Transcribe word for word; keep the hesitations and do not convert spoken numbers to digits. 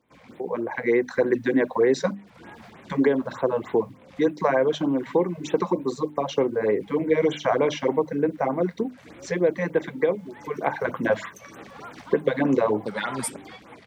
ولا حاجه ايه تخلي الدنيا كويسه، تقوم جاي مدخلها الفرن، يطلع يا باشا من الفرن مش هتاخد بالظبط عشر دقايق، تقوم جاي رش عليها الشربات اللي انت عملته، سيبها تهدى في الجو وكل احلى كنافه، تبقى جامده قوي. طب يا عم